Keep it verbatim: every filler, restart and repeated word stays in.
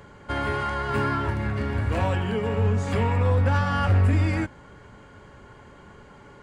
Voglio solo darti